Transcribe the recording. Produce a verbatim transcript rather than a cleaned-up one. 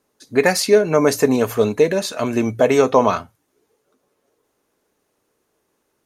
Grècia només tenia fronteres amb l'Imperi Otomà.